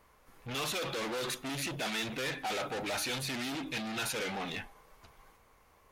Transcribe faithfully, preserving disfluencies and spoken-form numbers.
No se otorgó explícitamente a la población civil en una ceremonia.